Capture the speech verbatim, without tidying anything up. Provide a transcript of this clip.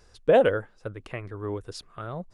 "It's better," said the Kangaroo with a smile.